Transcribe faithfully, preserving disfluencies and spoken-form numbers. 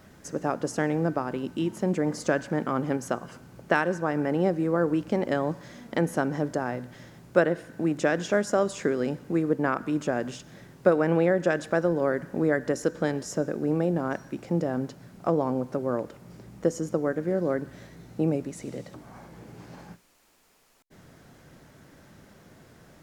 without discerning the body, eats and drinks judgment on himself. That is why many of you are weak and ill, and some have died. But if we judged ourselves truly, we would not be judged. But when we are judged by the Lord, we are disciplined so that we may not be condemned along with the world. This is the word of your Lord. You may be seated.